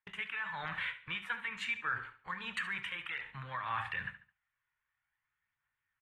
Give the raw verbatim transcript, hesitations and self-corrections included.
take it at home, need something cheaper, or need to retake it more often.